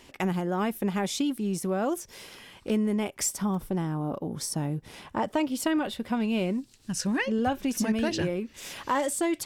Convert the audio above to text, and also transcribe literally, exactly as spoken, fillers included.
and her life and how she views the world in the next half an hour or so. Uh, thank you so much for coming in. That's all right. Lovely it's to meet pleasure. you. Uh, so